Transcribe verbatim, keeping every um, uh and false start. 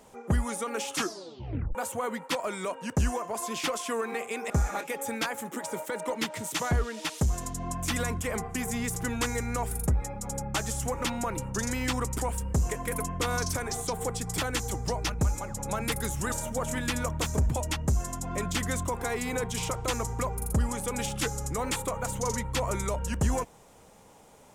We was on the strip, that's why we got a lot. You, you weren't busting shots, you're on the internet. I get to knifing pricks, the feds got me conspiring. T-Line getting busy, it's been ringing off. I just want the money, bring me all the profit. Get, get the burn, turn it soft, watch it turn into rock. My, my, my niggas' wristwatch really locked off the pop. And jiggers, cocaine, just shut down the block. We was on the strip, non-stop, that's why we got a lot. You, you